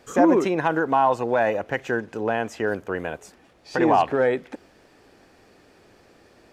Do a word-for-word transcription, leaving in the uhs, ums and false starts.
seventeen hundred miles away, a picture lands here in three minutes. Pretty wild. She's great.